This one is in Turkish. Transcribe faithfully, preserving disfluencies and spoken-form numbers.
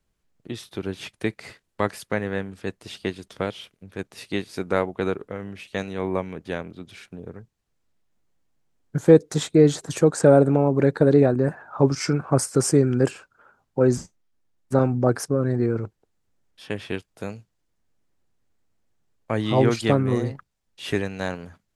Üst tura çıktık. Bugs Bunny ve Müfettiş Gadget var. Müfettiş Gadget'i daha bu kadar övmüşken yollamayacağımızı düşünüyorum. Müfettiş Gadget'ı çok severdim ama buraya kadar iyi geldi. Havuç'un hastasıyımdır. O yüzden Bugs Bunny diyorum. Şaşırttın. Ayı Yogi Havuçtan dolayı. mi? Şirinler mi?